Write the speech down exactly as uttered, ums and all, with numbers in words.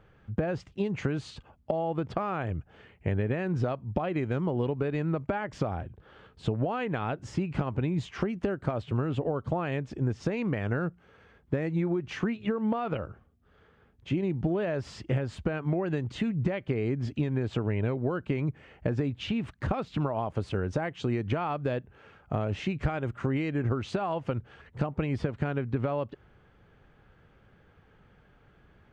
best interests all the time, and it ends up biting them a little bit in the backside. So why not see companies treat their customers or clients in the same manner that you would treat your mother? Jeannie Bliss has spent more than two decades in this arena working as a chief customer officer. It's actually a job that uh, she kind of created herself, and companies have kind of developed